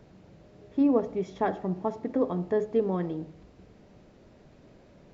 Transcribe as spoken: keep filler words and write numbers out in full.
he was discharged from hospital on Thursday morning